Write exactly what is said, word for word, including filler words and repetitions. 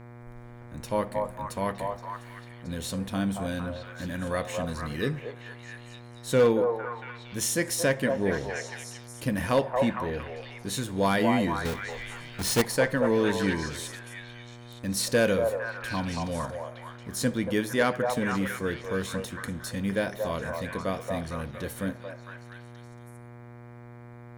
and talking and talking. And there's sometimes when an interruption is needed. So the six second rule can help people. This is why you use it. The six second rule is used instead of tell me more. It simply gives the opportunity for a person to continue that thought and think about things on a different